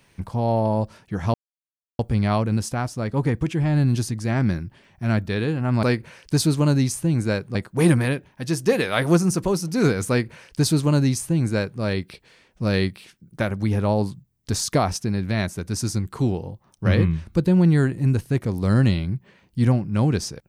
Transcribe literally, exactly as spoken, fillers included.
call, you're help, helping out, and the staff's like, okay, put your hand in and just examine. And I did it, and I'm like, like, this was one of these things that, like, wait a minute, I just did it. I wasn't supposed to do this. Like, this was one of these things that, like, like that we had all discussed in advance that this isn't cool, right? Mm. But then when you're in the thick of learning, you don't notice it.